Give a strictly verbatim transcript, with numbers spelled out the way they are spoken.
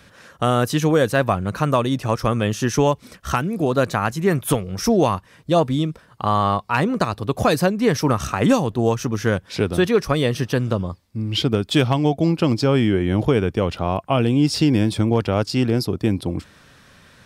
呃，其实我也在网上看到了一条传闻，是说韩国的炸鸡店总数啊要比啊、呃、M 打头的快餐店数量还要多，是不是？是的。所以这个传言是真的吗？嗯，是的。据韩国公正交易委员会的调查，二零一七年全国炸鸡连锁店总数